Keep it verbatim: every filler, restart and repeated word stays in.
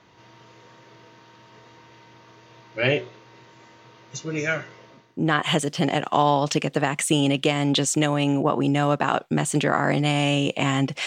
Right? That's what they are. Not hesitant at all to get the vaccine. Again, just knowing what we know about messenger R N A and